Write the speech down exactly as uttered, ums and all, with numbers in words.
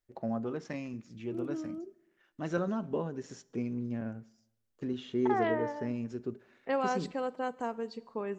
com adolescentes, de adolescentes. Uhum. Mas ela não aborda esses teminhas, clichês, É, adolescentes e tudo. eu Tipo acho assim, que ela tratava de coisas